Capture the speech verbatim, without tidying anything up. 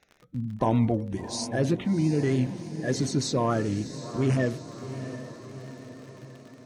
bumbled this. As a community, as a society, we have